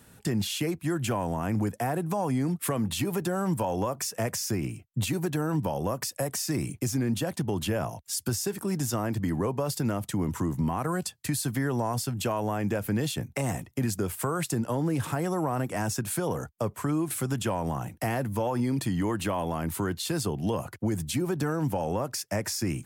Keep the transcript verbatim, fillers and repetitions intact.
And shape your jawline with added volume from Juvederm Volux X C. Juvederm Volux X C is an injectable gel specifically designed to be robust enough to improve moderate to severe loss of jawline definition. And it is the first and only hyaluronic acid filler approved for the jawline. Add volume to your jawline for a chiseled look with Juvederm Volux X C.